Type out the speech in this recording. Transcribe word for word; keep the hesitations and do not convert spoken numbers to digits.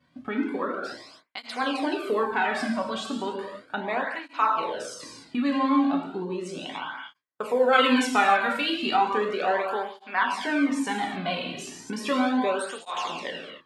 Supreme Court. In twenty twenty-four, Patterson published the book American Populist, Huey Long of Louisiana. Before writing this biography, he authored the article Master and the Senate Maze. Mister Long Goes to Washington.